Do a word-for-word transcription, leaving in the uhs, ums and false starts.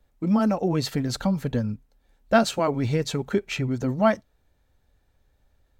we might not always feel as confident. That's why we're here to equip you with the right